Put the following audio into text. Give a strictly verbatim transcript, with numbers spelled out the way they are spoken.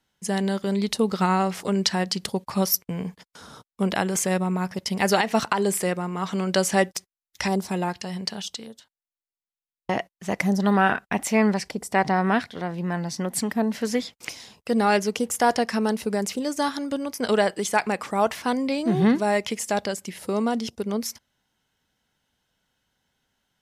Designerin, Lithograf und halt die Druckkosten und alles selber Marketing. Also einfach alles selber machen und dass halt kein Verlag dahinter steht. Äh, kannst du nochmal erzählen, was Kickstarter macht oder wie man das nutzen kann für sich? Genau, also Kickstarter kann man für ganz viele Sachen benutzen oder ich sag mal Crowdfunding, mhm. weil Kickstarter ist die Firma, die ich benutzt